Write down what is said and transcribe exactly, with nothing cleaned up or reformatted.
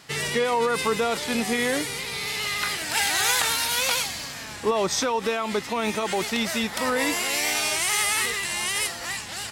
Scale reproductions here. A little showdown between couple T C three.